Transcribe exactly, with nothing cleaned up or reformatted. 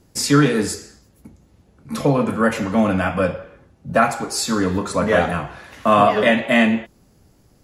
Syria is totally the direction we're going in that, but that's what Syria looks like yeah. right now. Uh, yeah. And and